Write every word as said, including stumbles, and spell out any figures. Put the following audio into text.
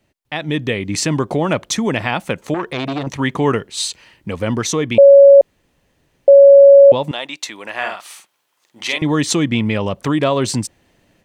At midday, December corn up two and a half at four eighty and three quarters. November soybean twelve ninety-two and a half. January soybean meal up three dollars and